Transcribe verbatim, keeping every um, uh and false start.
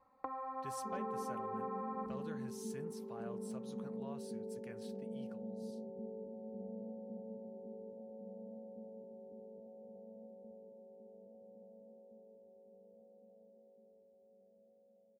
Despite the settlement, Felder has since filed subsequent lawsuits against the Eagles.